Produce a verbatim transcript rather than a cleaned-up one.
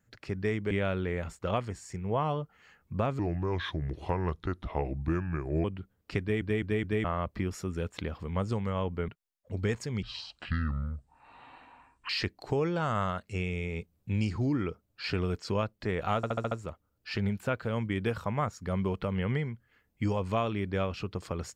כדי להגיע להסדרה, וסינואר בא ואומר שהוא מוכן לתת הרבה מאוד כדי די די די הפירס הזה יצליח. ומה זה אומר הרבה? הוא בעצם הסכים שכל הניהול של רצועת עזה שנמצא כיום בידי חמאס, גם באותם ימים, יועבר לידי הרשות הפלסטינית.